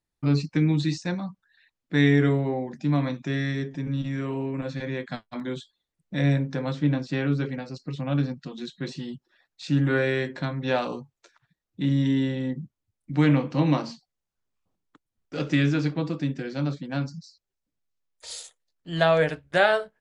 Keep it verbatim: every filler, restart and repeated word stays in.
Ahora sí tengo un sistema, pero últimamente he tenido una serie de cambios en temas financieros, de finanzas personales, entonces pues sí, sí lo he cambiado. Y bueno, Tomás, ¿a ti desde hace cuánto te interesan las finanzas? La verdad.